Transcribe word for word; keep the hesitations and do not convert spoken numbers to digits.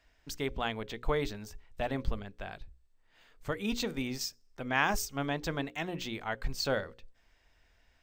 landscape language equations that implement that. For each of these, the mass, momentum, and energy are conserved.